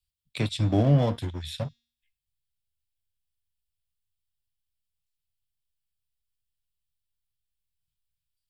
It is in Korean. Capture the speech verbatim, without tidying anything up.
걔 지금 뭐뭐 들고 있어?